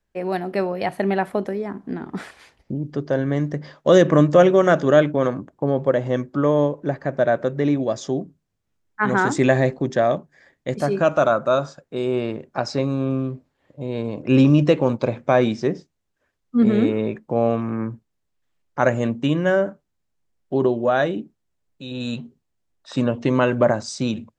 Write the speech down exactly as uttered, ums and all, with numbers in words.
Que bueno, que voy a hacerme la foto y ya. No. Sí, totalmente. O de pronto algo natural, bueno, como por ejemplo las cataratas del Iguazú. No sé Ajá. si las has escuchado. Sí, Estas sí. cataratas eh, hacen eh, límite con tres países, Ujú. eh, con Argentina, Uruguay y, si no estoy mal, Brasil.